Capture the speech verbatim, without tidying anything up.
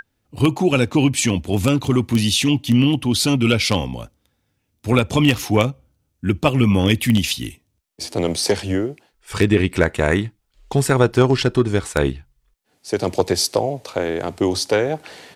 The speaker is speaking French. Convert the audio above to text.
Recours à la corruption pour vaincre l'opposition qui monte au sein de la Chambre. Pour la première fois, le Parlement est unifié. C'est un homme sérieux. Frédéric Lacaille, conservateur au château de Versailles. C'est un protestant, très, un peu austère,